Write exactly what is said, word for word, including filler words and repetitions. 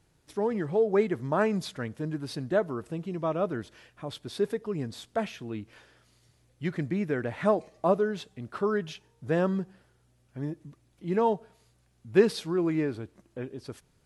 throwing your whole weight of mind strength into this endeavor of thinking about others, how specifically and specially you can be there to help others, encourage them. I mean, you know, this really is a, it's a